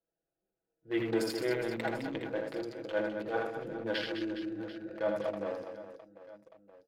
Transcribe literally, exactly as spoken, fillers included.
Wegen des fehlenden Kabinenwechsels brennen die Kerzen in der Schule ganz anders.